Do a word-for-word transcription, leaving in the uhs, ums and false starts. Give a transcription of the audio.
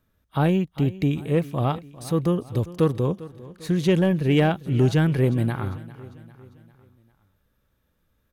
I T T F ᱟᱜ ᱥᱚᱫᱚᱨ ᱫᱚᱯᱛᱚᱨ ᱫᱚ ᱥᱩᱭᱡᱟᱨᱞᱮᱸᱰ ᱨᱮᱭᱟᱜ ᱞᱩᱡᱟᱱ ᱨᱮ ᱢᱮᱱᱟᱜᱼᱟ ᱾